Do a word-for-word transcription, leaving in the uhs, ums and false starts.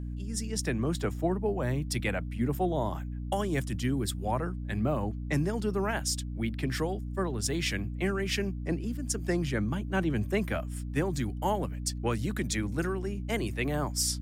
Easiest and most affordable way to get a beautiful lawn. All you have to do is water and mow, and they'll do the rest. Weed control, fertilization, aeration, and even some things you might not even think of. They'll do all of it, while you can do literally anything else.